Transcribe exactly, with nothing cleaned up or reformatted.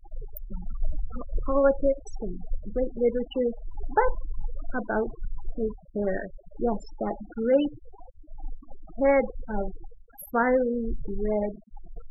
politics and great literature, but about his hair. Yes, that great head of fiery red